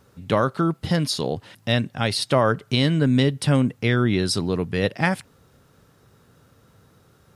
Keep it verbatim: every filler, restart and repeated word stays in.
darker pencil, and I start in the mid-tone areas a little bit. After